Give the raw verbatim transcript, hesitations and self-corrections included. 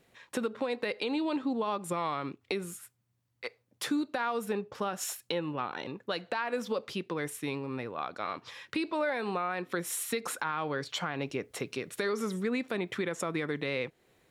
to the point that anyone who logs on is two thousand plus in line. Like, that is what people are seeing when they log on. People are in line for six hours trying to get tickets. There was this really funny tweet I saw the other day